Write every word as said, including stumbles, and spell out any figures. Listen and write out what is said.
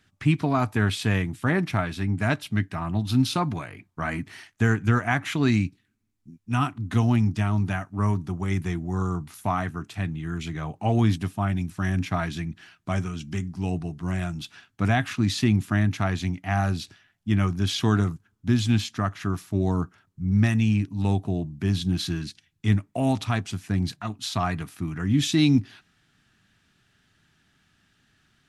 people out there saying franchising, that's McDonald's and Subway, right? They're they're actually not going down that road the way they were five or ten years ago, always defining franchising by those big global brands, but actually seeing franchising as, you know, this sort of business structure for many local businesses in all types of things outside of food. Are you seeing